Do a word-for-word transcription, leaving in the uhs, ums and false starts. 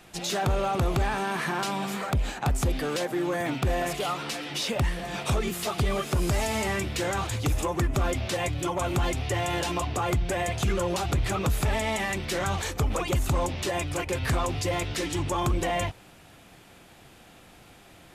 To travel all around, I take her everywhere and back. Yeah, oh you fucking with the man, girl. You throw it right back, no I like that. I'ma bite back, you know I've become a fan, girl. The way you throw back like a Kodak, girl you own that.